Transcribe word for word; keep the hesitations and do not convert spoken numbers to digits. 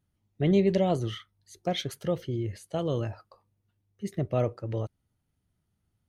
Мені відразу ж, з перших строф її, стало легко. Пісня парубка була